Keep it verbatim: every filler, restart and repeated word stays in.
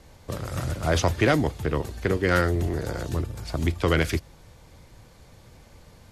A eso aspiramos, pero creo que han, eh, bueno, se han visto beneficiados